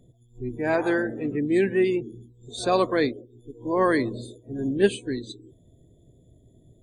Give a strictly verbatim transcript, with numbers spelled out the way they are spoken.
We gather in community to celebrate the glories and the mysteries